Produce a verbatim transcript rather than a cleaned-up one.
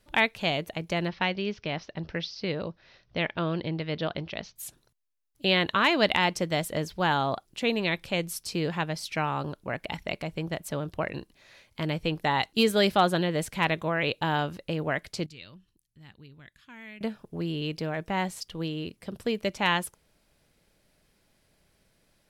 our kids identify these gifts and pursue their own individual interests. And I would add to this as well, training our kids to have a strong work ethic. I think that's so important. And I think that easily falls under this category of a work to do, that we work hard, we do our best, we complete the task.